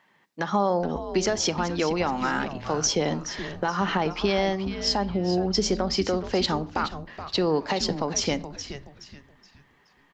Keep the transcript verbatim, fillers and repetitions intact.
然后比较喜欢游泳啊、浮潜，然后海边、珊瑚这些东西都非常棒，就开始浮潜。